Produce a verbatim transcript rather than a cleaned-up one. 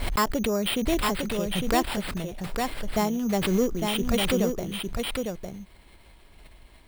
At the door she did At hesitate the door, she a breathless minute, a breathless Then resolutely then she pushed resolutely it open. She pushed it open.